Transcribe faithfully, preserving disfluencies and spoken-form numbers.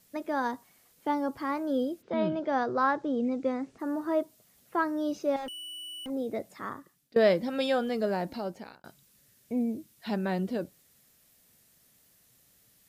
那个 Frangipani 在那个 lobby 那边、嗯、他们会放一些里的茶，对，他们用那个来泡茶，嗯，还蛮特别。